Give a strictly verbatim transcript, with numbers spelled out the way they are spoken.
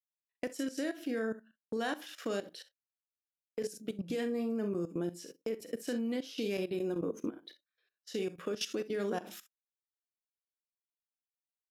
It's as if your left foot is beginning the movements. It's, it's initiating the movement. So you push with your left